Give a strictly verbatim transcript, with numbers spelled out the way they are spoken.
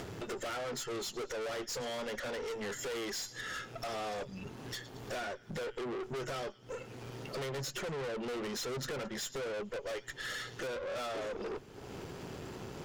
the violence was with the lights on and kind of in your face. Um, that, that without, I mean, it's a twenty-year-old movie, so it's going to be spoiled, but like the. Um,